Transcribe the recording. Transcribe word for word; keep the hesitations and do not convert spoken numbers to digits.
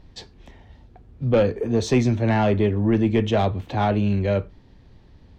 But the season finale did a really good job of tidying up